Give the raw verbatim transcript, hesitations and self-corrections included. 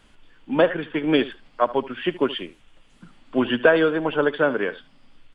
Μέχρι στιγμής από τους είκοσι που ζητάει ο Δήμος Αλεξάνδρειας